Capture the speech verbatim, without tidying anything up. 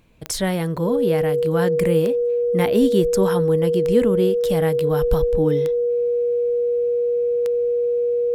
Triangle ya rangi wa grey na ĩigĩtwo hamwe na gĩthiũrũrĩ kĩa rangi wa purple.